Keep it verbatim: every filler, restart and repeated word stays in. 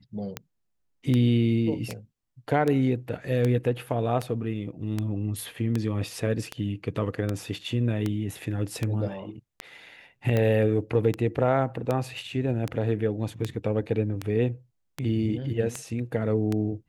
Bom. Pô, E, cara. cara, ia ta- é, eu ia até te falar sobre um- uns filmes e umas séries que, que eu tava querendo assistir, né? E esse final de semana Legal. aí, é, eu aproveitei pra, pra dar uma assistida, né? Pra rever algumas coisas que eu tava querendo ver. E, e Uhum. assim, cara,